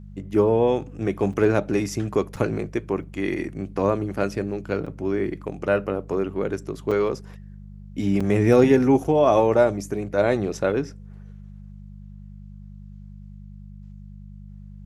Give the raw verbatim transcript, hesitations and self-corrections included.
Yo me compré la Play cinco actualmente porque en toda mi infancia nunca la pude comprar para poder jugar estos juegos y me doy el lujo ahora a mis treinta años, ¿sabes?